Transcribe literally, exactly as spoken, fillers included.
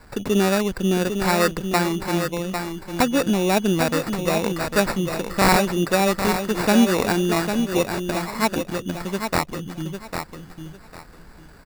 To Janetta with a note of tired defiance in her voice. I've written eleven letters today expressing surprise and gratitude for sundry unknown gifts, but I haven't written to the Robinson.